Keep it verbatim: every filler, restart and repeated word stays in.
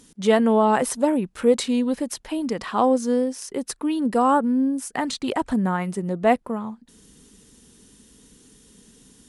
Genoa is very pretty with its painted houses, its green gardens, and the Apennines in the background.